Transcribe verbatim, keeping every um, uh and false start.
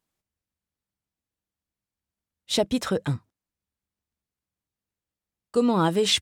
Chapitre un. Comment avais-je